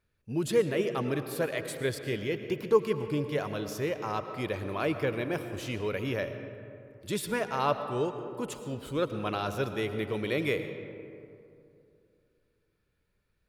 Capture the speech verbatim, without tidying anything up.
مجھے نئی امرتسر ایکسپریس کے لیے ٹکٹوں کی بکنگ کے عمل سے آپ کی رہنمائی کرنے میں خوشی ہو رہی ہے، جس میں آپ کو کچھ خوبصورت مناظر دیکھنے کو ملیں گے۔